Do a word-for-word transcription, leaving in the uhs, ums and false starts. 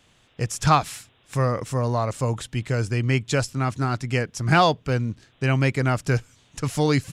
it's tough for for a lot of folks because they make just enough not to get some help, and they don't make enough to, to fully